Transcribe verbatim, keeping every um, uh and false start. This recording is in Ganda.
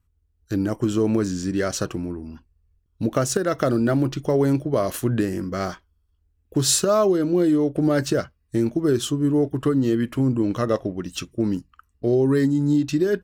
ennaku z'omwezi ziri asatu mu lumu. Mu kaseera kano Namutikwa w'enkuba afudde emba. Ku ssaawa emu ey'okumakya enkuba esuubirwa okutonnya ebitundu nkaaga ku buli kikumi. Olwo ennyinyiitiro